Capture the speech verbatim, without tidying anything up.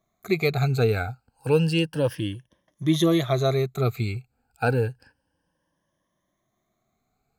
cricket हानजाया Ranji trophy, Vijay Hazare trophy आरो